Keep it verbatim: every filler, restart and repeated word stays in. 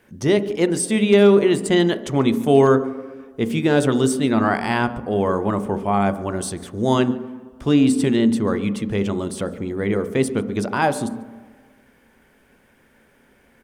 Dick in the studio. It is ten twenty-four. If you guys are listening on our app or one oh four point five, one oh six point one, please tune in to our YouTube page on Lone Star Community Radio or Facebook, because I have some